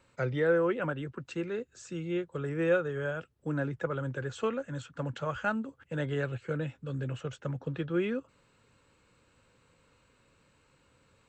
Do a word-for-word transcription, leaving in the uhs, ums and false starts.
Al día de hoy, Amarillos por Chile sigue con la idea de llevar una lista parlamentaria sola. En eso estamos trabajando, en aquellas regiones donde nosotros estamos constituidos.